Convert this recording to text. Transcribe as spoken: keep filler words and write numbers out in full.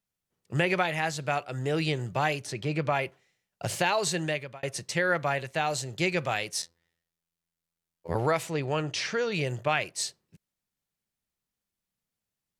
A megabyte has about a million bytes. A gigabyte, a thousand megabytes. A terabyte, a thousand gigabytes, or roughly one trillion bytes.